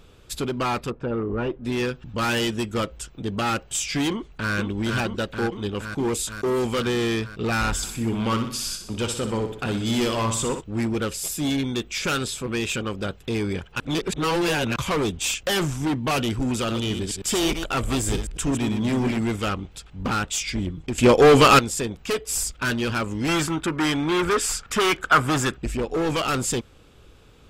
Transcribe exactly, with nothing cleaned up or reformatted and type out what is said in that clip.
to the Bath Hotel right there by the gut the Bath stream, and we had that opening, of course, over the last few months, just about a year or so. We would have seen the transformation of that area. Now we encourage everybody who's on Nevis, take a visit to the newly revamped Bath stream. If you're over on Saint Kitts and you have reason to be in Nevis, take a visit. If you're over on Saint